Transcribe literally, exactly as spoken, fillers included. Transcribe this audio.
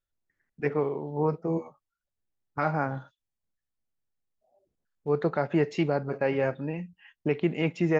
देखो, वो तो, हाँ हाँ, वो तो काफी अच्छी बात बताई है आपने। लेकिन एक चीज